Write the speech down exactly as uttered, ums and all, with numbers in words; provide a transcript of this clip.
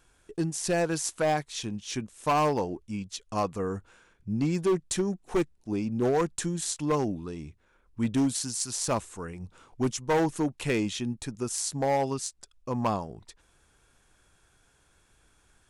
and satisfaction should follow each other, neither too quickly nor too slowly, reduces the suffering which both occasion to the smallest amount.